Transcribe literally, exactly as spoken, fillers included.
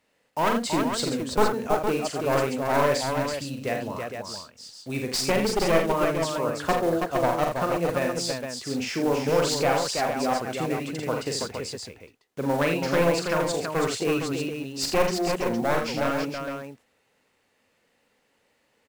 On to some important updates regarding R S V P deadlines. We've extended the deadlines for a couple of our upcoming events to ensure more scouts have the opportunity to participate. The Moraine Trails Council First Aid Meet, scheduled for March ninth,